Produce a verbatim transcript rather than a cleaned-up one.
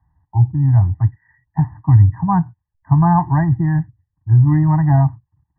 Open it up. It's like escorting. Come on. Come out right here. This is where you want to go.